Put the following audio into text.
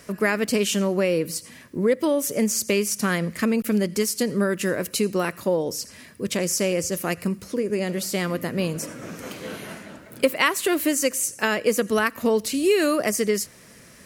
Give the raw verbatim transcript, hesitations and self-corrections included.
of gravitational waves, ripples in space-time coming from the distant merger of two black holes, which I say as if I completely understand what that means. If astrophysics uh, is a black hole to you, as it is